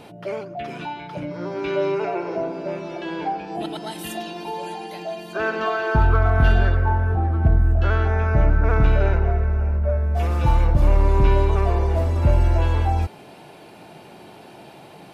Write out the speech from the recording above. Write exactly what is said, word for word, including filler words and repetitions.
Gang, gang, gang.